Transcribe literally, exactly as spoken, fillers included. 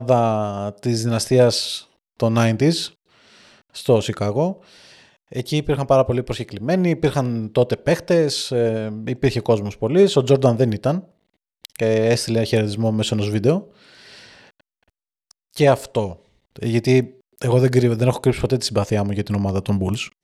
ομάδα της δυναστείας των ενενήντα στο Σικάγο. Εκεί υπήρχαν πάρα πολλοί προσκεκλημένοι, υπήρχαν τότε παίχτες, ε, υπήρχε κόσμος πολύς. Ο Τζόρνταν δεν ήταν και έστειλε ένα χαιρετισμό μέσω ενός βίντεο. Και αυτό, γιατί εγώ δεν, κρύβω, δεν έχω κρύψει ποτέ τη συμπαθία μου για την ομάδα των Bulls.